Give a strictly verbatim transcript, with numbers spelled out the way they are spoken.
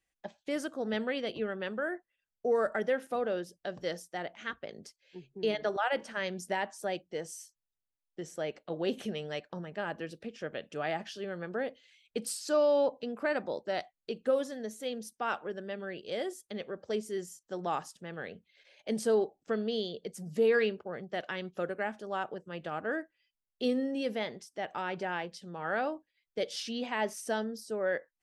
a physical memory that you remember, or are there photos of this that it happened? Mm-hmm. And a lot of times that's like this, this like awakening, like, oh my God, there's a picture of it. Do I actually remember it? It's so incredible that it goes in the same spot where the memory is, and it replaces the lost memory. And so for me, it's very important that I'm photographed a lot with my daughter in the event that I die tomorrow, that she has some sort